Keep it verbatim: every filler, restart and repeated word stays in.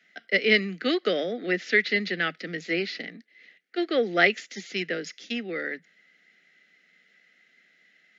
in Google with search engine optimization, Google likes to see those keywords